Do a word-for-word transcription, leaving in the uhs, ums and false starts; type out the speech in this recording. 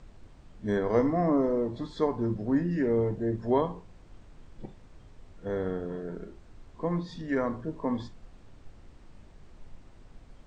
Mais vraiment, euh, toutes sortes de bruits, euh, des voix, euh, comme si, un peu comme si